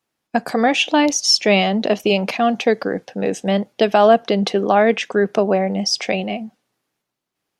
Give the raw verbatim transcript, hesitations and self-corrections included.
A commercialized strand of the encounter group movement developed into large group awareness training.